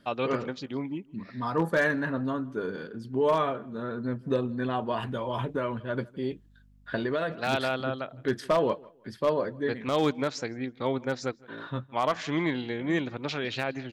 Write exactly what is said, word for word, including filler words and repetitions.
حضرتك في نفس اليوم دي. معروفة يعني إن إحنا بنقعد أسبوع نفضل نلعب واحدة واحدة ومش عارف إيه. خلي بالك لا بت... لا لا بت... لا، بتفوق بتفوق الدنيا. بتموت نفسك دي، بتموت نفسك. ومعرفش مين اللي مين اللي في النشر الاشاعه دي في